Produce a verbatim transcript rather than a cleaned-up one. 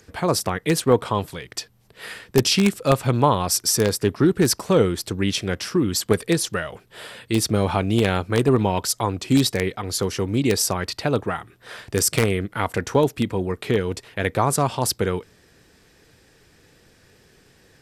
Palestine-Israel conflict. The chief of Hamas says the group is close to reaching a truce with Israel. Ismail Haniyeh made the remarks on Tuesday on social media site Telegram. This came after twelve people were killed at a Gaza hospital